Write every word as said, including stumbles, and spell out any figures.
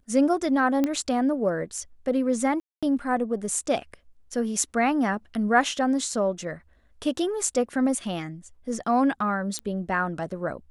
Zingle did not understand the words, but he resented being prodded with the stick, so he sprang up and rushed on the soldier, kicking the stick from his hands, his own arms being bound by the rope.